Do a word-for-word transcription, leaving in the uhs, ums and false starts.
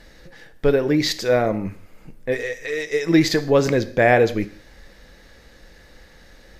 but at least um, at least it wasn't as bad as we